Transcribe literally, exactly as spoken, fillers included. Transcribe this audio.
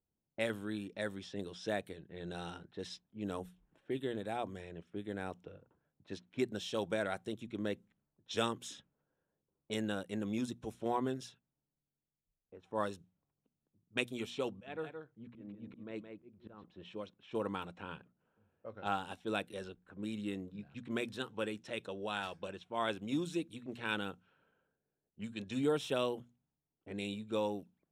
every every single second, and uh, just you know figuring it out, man, and figuring out the just getting the show better. I think you can make jumps in the in the music performance as far as making your show better. You can you can make big jumps in short short amount of time. Okay. Uh, I feel like as a comedian, you, you can make jumps, but they take a while. But as far as music, you can kind of, you can do your show, and then you go